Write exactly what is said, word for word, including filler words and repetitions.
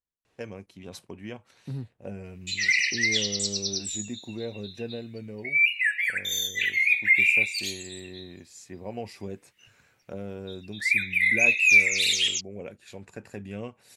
hein, qui vient se produire. Mmh. Euh, et euh, j'ai découvert Janelle Monáe. Euh, je trouve que ça, c'est, c'est vraiment chouette. Euh, donc c'est une black, euh, bon voilà, qui chante très très bien.